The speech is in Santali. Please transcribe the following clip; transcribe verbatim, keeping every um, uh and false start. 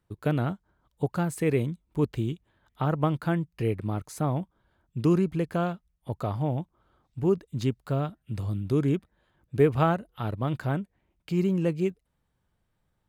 ᱠᱟᱱᱟ ᱚᱠᱟ ᱥᱮᱨᱮᱧ, ᱯᱩᱛᱷᱤ ᱟᱨᱵᱟᱝᱠᱷᱟᱱ ᱴᱨᱮᱰᱢᱟᱨᱠ ᱥᱟᱣ ᱫᱩᱨᱤᱵ ᱞᱮᱠᱟ ᱚᱠᱟᱦᱚᱸ ᱵᱩᱫᱡᱤᱵᱽᱠᱟᱹ, ᱫᱷᱚᱱ ᱫᱩᱨᱤᱵᱽ ᱵᱮᱵᱷᱟᱨ ᱟᱨᱵᱟᱝᱠᱷᱟᱱ ᱠᱤᱨᱤᱧ ᱞᱟᱹᱜᱤᱫ